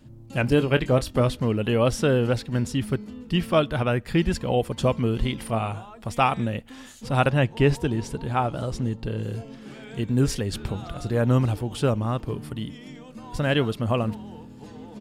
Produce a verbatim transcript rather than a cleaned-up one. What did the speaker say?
Jamen, det er et rigtig godt spørgsmål, og det er også, hvad skal man sige, for de folk, der har været kritiske over for topmødet helt fra, fra starten af, så har den her gæsteliste, det har været sådan et, øh, et nedslagspunkt. Altså, det er noget, man har fokuseret meget på, fordi sådan er det jo, hvis man holder en